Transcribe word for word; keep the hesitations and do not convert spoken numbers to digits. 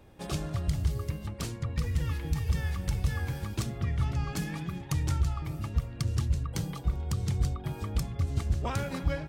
wọ́n rí pé